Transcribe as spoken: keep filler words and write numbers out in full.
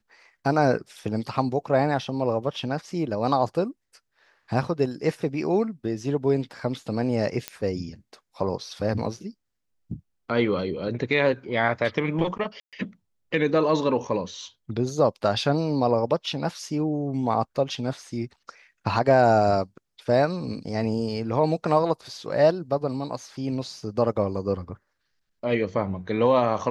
انا في الامتحان بكره يعني عشان ما لخبطش نفسي، لو انا عطلت هاخد الاف بي اول ب صفر فاصلة خمسة ثمانية اف يلد. خلاص فاهم قصدي. ايوه ايوه، انت كده يعني هتعتمد بكره ان ده الاصغر وخلاص. بالظبط عشان ما لخبطش نفسي وما اعطلش نفسي في حاجه. فاهم يعني اللي هو ممكن اغلط في السؤال بدل ما انقص فيه نص درجه ولا درجه. ايوه فاهمك، اللي هو